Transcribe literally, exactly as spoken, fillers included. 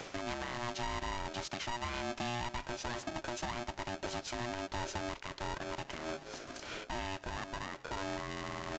Una manager specialmente da consulente per il posizionamento sul mercato americano, collabora con